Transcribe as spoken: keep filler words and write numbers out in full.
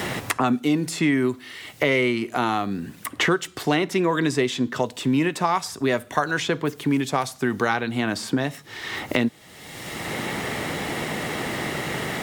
um, into a um, church planting organization called Communitas. We have partnership with Communitas through Brad and Hannah Smith. And